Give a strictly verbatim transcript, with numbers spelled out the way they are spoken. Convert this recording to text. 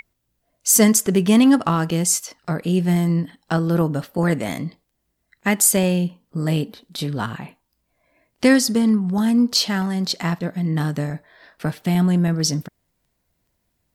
Since the beginning of August, or even a little before then, I'd say late July, there's been one challenge after another for family members and friends.